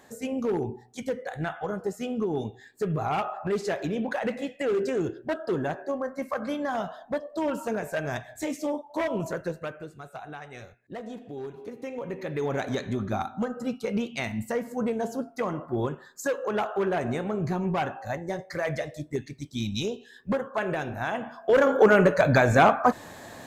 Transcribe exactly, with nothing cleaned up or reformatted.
tersinggung. Kita tak nak orang tersinggung. Sebab Malaysia ini bukan ada kita je. Betul lah tu Menteri Fadlina. Betul sangat-sangat. Saya sokong seratus peratus masalahnya. Lagipun, kita tengok dekat Dewan Rakyat juga. Menteri K D N, Saifuddin Nasution pun seolah-olahnya menggambarkan yang kerajaan kita ketika ini berpandangan orang-orang dekat Gaza